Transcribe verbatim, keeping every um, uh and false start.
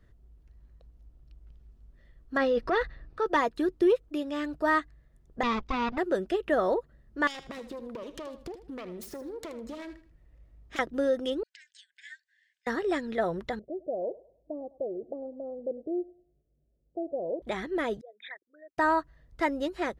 May quá, có bà chú Tuyết đi ngang qua. Bà ta nó mượn cái rổ mà bà dùng để rơi tuyết mịn xuống trần gian. Hạt mưa nghiến răng chịu đau, nó lăn lộn trong cái rổ và tự bao mang mình đi. Cái rổ đã mài dần hạt mưa to thành những hạt